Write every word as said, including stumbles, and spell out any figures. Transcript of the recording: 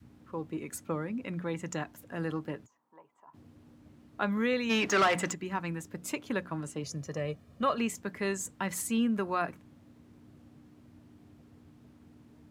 we'll be exploring in greater depth a little bit later. I'm really delighted to be having this particular conversation today, not least because I've seen the work